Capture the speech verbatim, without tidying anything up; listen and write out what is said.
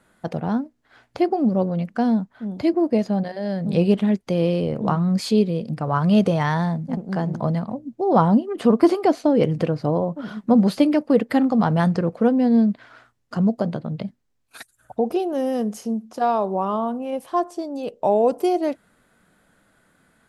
하더라. 태국 물어보니까 응, 태국에서는 응, 얘기를 할 때 응, 왕실이, 그러니까 왕에 대한 응, 응, 약간 응, 언어, 어, 뭐 왕이면 저렇게 생겼어. 예를 들어서 응. 뭐 못생겼고 이렇게 하는 건 마음에 안 들어. 그러면은 감옥 간다던데. 거기는 진짜 왕의 사진이 어디를